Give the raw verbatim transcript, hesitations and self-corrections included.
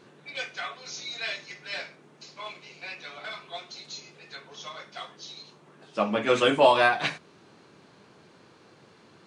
呢個走私咧業咧方面咧，就香港之前咧就冇所謂走私，就唔係叫水貨嘅。